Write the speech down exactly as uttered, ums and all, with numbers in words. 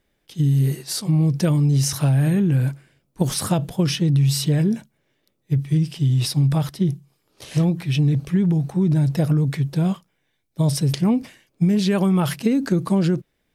qui sont montés en Israël pour se rapprocher du ciel et puis qui sont partis. Donc, je n'ai plus beaucoup d'interlocuteurs dans cette langue, mais j'ai remarqué que quand je